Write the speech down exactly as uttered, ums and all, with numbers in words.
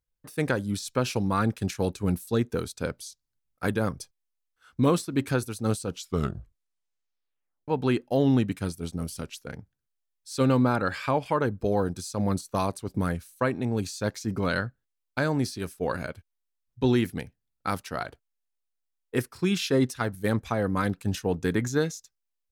I think I use special mind control to inflate those tips. I don't. Mostly because there's no such thing. Probably only because there's no such thing. So no matter how hard I bore into someone's thoughts with my frighteningly sexy glare, I only see a forehead. Believe me, I've tried. If cliché-type vampire mind control did exist,